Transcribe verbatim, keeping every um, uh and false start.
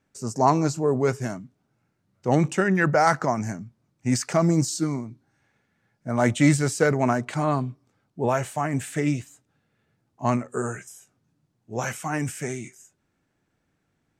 as long as we're with him. Don't turn your back on him. He's coming soon. And like Jesus said, when I come, will I find faith on earth? Will I find faith?